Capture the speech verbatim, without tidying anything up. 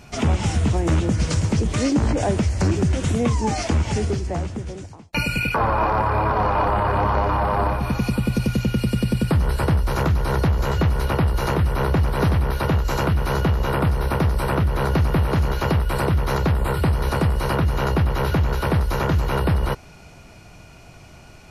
Freunde, ich wünsche euch viel Vergnügen für den weiteren